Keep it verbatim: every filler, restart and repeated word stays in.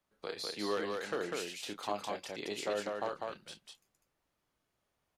you are encouraged to contact the H R department.